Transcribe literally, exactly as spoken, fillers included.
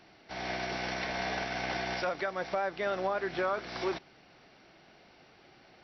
So I've got my five gallon water jug.